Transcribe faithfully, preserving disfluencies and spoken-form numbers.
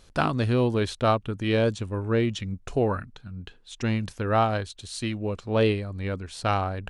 Down the hill they stopped at the edge of a raging torrent and strained their eyes to see what lay on the other side.